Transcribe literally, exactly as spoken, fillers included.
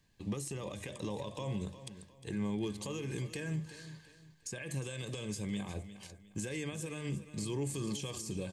بس لو أك... لو أقمنا الموجود قدر الإمكان، ساعتها ده نقدر نسميه عدل. زي مثلا ظروف الشخص ده،